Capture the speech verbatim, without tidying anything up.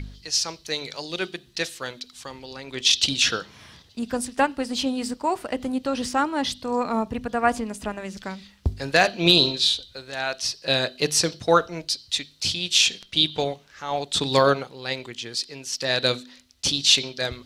is something a little bit different from a language teacher. И консультант по изучению языков — это не то же самое, что преподаватель иностранного языка. And that means that uh, it's important to teach people how to learn languages instead of teaching them